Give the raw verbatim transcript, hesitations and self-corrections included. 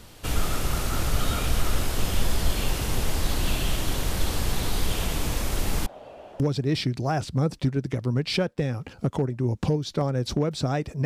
wasn't issued last month due to the government shutdown. According to a post on its website,